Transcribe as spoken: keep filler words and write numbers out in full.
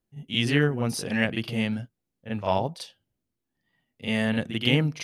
easier once the internet became involved. And the game